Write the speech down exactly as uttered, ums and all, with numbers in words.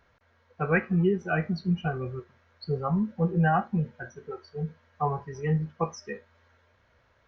Dabei kann jedes Ereignis unscheinbar wirken, zusammen und in der Abhängigkeitssituation traumatisieren sie trotzdem.